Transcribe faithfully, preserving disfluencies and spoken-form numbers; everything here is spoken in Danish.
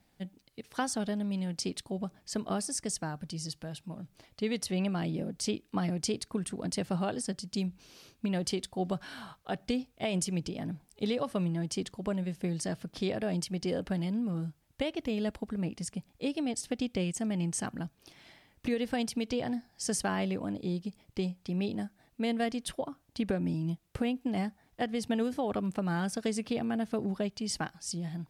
fra sådanne minoritetsgrupper, som også skal svare på disse spørgsmål. Det vil tvinge majoritet, majoritetskulturen til at forholde sig til de minoritetsgrupper, og det er intimiderende. Elever fra minoritetsgrupperne vil føle sig forkert og intimideret på en anden måde. Begge dele er problematiske, ikke mindst for de data, man indsamler. Bliver det for intimiderende, så svarer eleverne ikke det, de mener, men hvad de tror, de bør mene. Pointen er, at hvis man udfordrer dem for meget, så risikerer man at få urigtige svar, siger han.